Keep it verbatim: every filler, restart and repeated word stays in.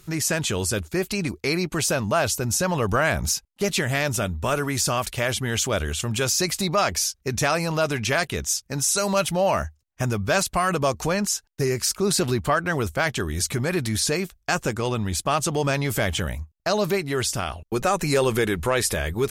essentials at fifty to eighty percent less than similar brands. Get your hands on buttery soft cashmere sweaters from just sixty bucks, Italian leather jackets, and so much more. And the best part about Quince, they exclusively partner with factories committed to safe, ethical, and responsible manufacturing. Elevate your style without the elevated price tag with